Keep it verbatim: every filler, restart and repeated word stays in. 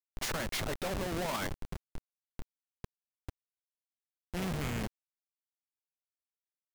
trench. I don't know why. Mm-hmm.